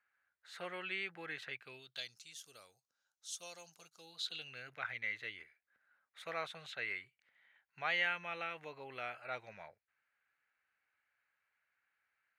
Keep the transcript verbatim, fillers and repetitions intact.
सरली बरिसाइखौ दाइनथि सुराव स्वरमफोरखौ सोलोंनो बाहायनाय जायो। सरासनस्रायै मायामाला वगौला रागमाव।